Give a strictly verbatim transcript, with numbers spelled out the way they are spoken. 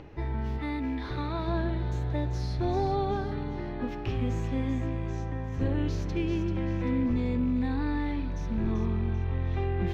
And hearts that soar of kisses, thirsty and midnights more, were